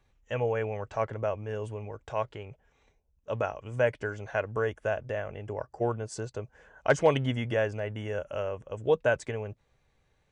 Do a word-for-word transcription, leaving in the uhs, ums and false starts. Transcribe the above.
M O A when we're talking about mills, when we're talking about vectors and how to break that down into our coordinate system. I just wanted to give you guys an idea of, of what that's going to